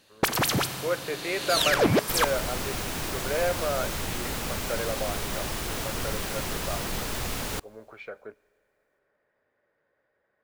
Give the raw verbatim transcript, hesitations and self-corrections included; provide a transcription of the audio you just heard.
Forse Teta Madrid ha il problema di passare la macchina, passare il grande tanto. Comunque c'è quel